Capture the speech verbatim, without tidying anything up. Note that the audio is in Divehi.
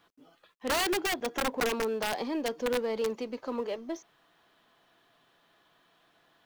ރޭލުގައި ދަތުރު ކުރަމުންދާ އެހެން ދަތުރުވެރީން ތިބިކަމުގެއްވެސް